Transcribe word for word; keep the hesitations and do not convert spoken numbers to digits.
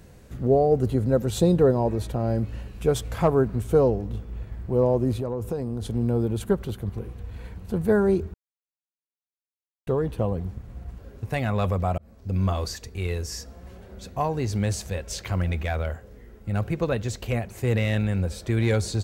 wall that you've never seen during all this time, just covered and filled with all these yellow things, and you know that a script is complete. It's a very storytelling. The thing I love about it the most is all these misfits coming together. You know, people that just can't fit in in the studio system.